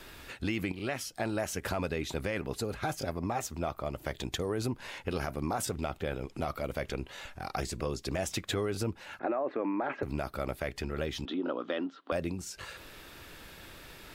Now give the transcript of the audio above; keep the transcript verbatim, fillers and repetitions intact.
leaving less and less accommodation available. So it has to have a massive knock-on effect on tourism. It'll have a massive knock-down, knock-on effect on, uh, I suppose, domestic tourism, and also a massive knock-on effect in relation to, you know, events, weddings.